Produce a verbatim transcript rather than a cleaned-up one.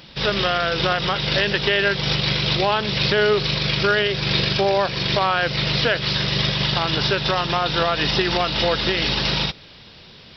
As I indicated, one, two, three, four, five, six on the Citroen Maserati C one fourteen.